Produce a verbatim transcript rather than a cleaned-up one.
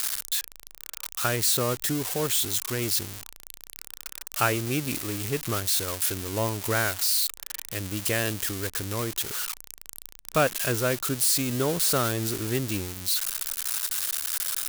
I saw two horses grazing. I immediately hid myself in the long grass and began to reconnoiter. But as I could see no signs of Indians,